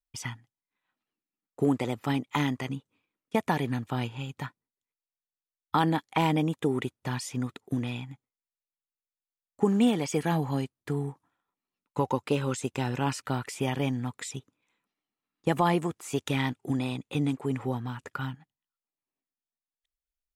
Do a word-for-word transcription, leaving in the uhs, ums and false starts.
isän. Kuuntele vain ääntäni ja tarinan vaiheita. Anna ääneni tuudittaa sinut uneen. Kun mielesi rauhoittuu, koko kehosi käy raskaaksi ja rennoksi, ja vaivut sikään uneen ennen kuin huomaatkaan.